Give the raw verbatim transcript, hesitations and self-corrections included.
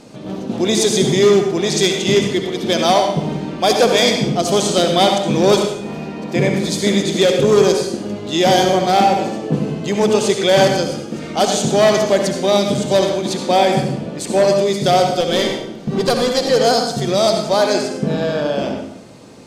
Polícia Civil, Polícia Científica e Polícia Penal, mas também as Forças Armadas conosco. Teremos desfiles de viaturas, de aeronaves, de motocicletas, as escolas participando, escolas municipais, escolas do Estado também, e também veteranos desfilando, várias... É,